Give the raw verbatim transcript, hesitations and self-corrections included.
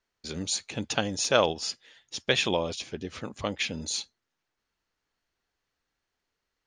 Organisms contain cells specialized for different functions.